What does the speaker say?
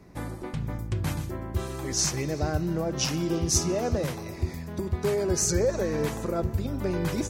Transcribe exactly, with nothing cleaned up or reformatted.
E se ne vanno a giro insieme tutte le sere fra bimbe in discoteca.